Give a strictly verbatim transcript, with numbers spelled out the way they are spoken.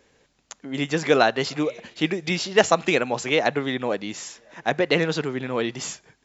religious girl lah then she do she do she does something at the mosque okay I don't really know what it is I bet Daniel also don't really know what it is